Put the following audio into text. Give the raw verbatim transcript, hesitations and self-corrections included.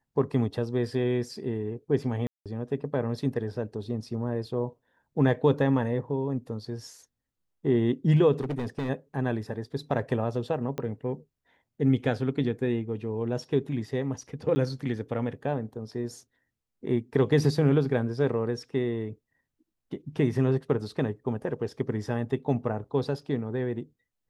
porque muchas veces, eh, pues imagínate, si uno tiene que pagar unos intereses altos y encima de eso una cuota de manejo, entonces, eh, y lo otro que tienes que analizar es pues para qué lo vas a usar, ¿no? Por ejemplo, en mi caso lo que yo te digo, yo las que utilicé, más que todo las utilicé para mercado, entonces eh, creo que ese es uno de los grandes errores que, que, que dicen los expertos que no hay que cometer, pues que precisamente comprar cosas que uno debería